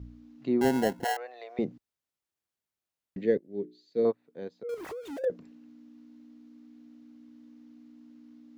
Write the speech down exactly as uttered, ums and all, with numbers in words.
Given the current limit, the project would serve as a